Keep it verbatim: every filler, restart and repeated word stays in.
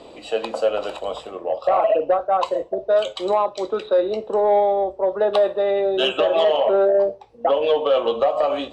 ședințele de Consiliul Local. Da, data trecută nu am putut să intru, probleme de deci, internet. Domnul, da. domnul Belu, data viitoare.